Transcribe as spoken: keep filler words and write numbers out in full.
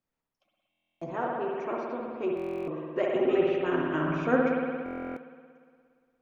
It helped me trust in people, the Englishman answered.